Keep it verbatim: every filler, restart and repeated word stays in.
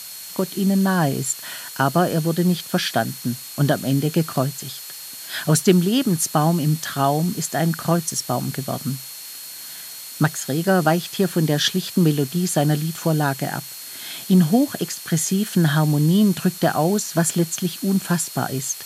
Gott ihnen nahe ist, aber er wurde nicht verstanden und am Ende gekreuzigt. Aus dem Lebensbaum im Traum ist ein Kreuzesbaum geworden. Max Reger weicht hier von der schlichten Melodie seiner Liedvorlage ab. In hochexpressiven Harmonien drückt er aus, was letztlich unfassbar ist.